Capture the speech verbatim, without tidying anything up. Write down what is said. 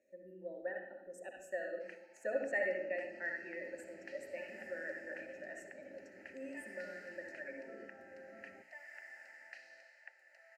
And we will wrap up this episode. So excited you guys aren't here listening to this. Thank you for your interest in it. Please learn maternity.